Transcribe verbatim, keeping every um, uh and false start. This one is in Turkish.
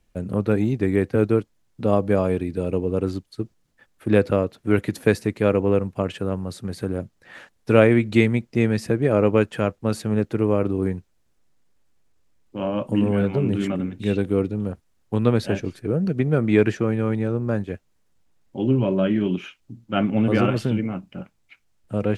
Yani o da iyi de G T A dört daha bir ayrıydı. Arabalara zıp zıp. Flat Out, Work It Fast'teki arabaların parçalanması mesela. Driving Gaming diye mesela bir araba çarpma simülatörü vardı oyun. Aa, Onu bilmiyorum, oynadın mı onu hiç? duymadım Ya hiç. da gördün mü? Onu da mesela çok Evet. seviyorum da bilmiyorum, bir yarış oyunu oynayalım bence. Olur vallahi, iyi olur. Ben onu bir Hazır mısın? araştırayım hatta. Araç